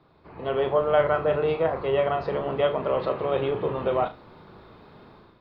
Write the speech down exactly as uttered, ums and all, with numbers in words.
En el béisbol de las Grandes Ligas, aquella gran serie mundial contra los Astros de Houston, donde va